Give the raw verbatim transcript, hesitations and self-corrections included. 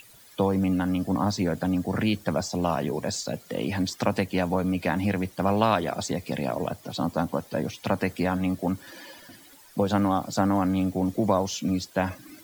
toiminnan niin kuin asioita niin kuin riittävässä laajuudessa, että eihän strategia voi mikään hirvittävän laaja asiakirja olla, että sanotaanko, että jos strategia on niin kuin, voi sanoa, sanoa niin kuin kuvaus niistä